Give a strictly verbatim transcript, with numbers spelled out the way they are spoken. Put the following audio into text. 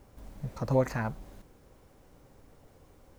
ขอโทษครับ